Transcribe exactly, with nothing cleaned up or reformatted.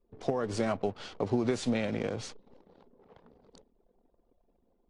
poor example of who this man is.